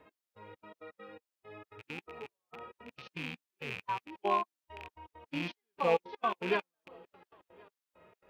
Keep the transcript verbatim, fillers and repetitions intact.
如果你是否漂亮